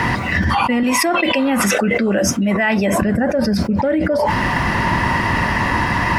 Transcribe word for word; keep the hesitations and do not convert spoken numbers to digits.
Realizó pequeñas esculturas, medallas, retratos escultóricos.